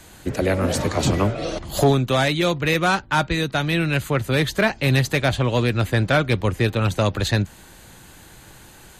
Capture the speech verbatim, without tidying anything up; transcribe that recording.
italiano en este caso, ¿no? Junto a ello, Breva ha pedido también un esfuerzo extra, en este caso el gobierno central, que por cierto no ha estado presente